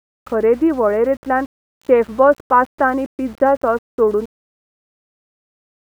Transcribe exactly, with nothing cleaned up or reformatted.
खरेदी वळेरेंतल्यान Chef Boss pasta आनी पिझ्झा सॉस सोडून